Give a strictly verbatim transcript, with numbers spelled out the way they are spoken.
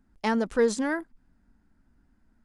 And the prisoner?